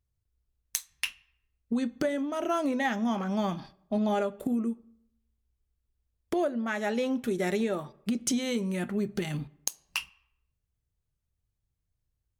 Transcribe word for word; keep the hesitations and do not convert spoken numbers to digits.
Wi pem ma rangine angom angom ongolo kulu. Pol mac aling twic aryo gitye i nget wi pem.